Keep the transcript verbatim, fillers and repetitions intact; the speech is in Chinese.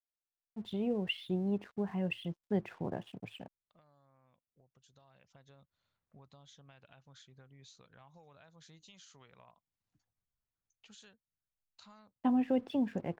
只有十一出还有十四出的，是不是？嗯，我不知道哎，反正我当时买的 iPhone 十一的绿色，然后我的 iPhone 十一进水了，就是它他们说进水